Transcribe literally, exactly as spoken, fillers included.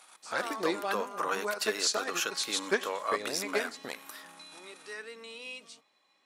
V tomto projekte je predovšetkým to, aby sme